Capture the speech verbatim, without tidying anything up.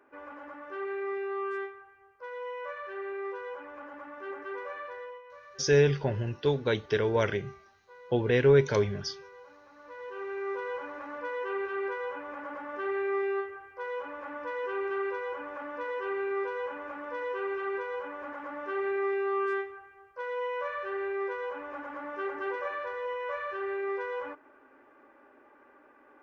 Sede del conjunto Gaitero Barrio, obrero de Cabimas.